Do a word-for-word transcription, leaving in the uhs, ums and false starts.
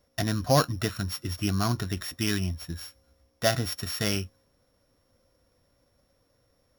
An important difference is the amount of experiences. That is to say,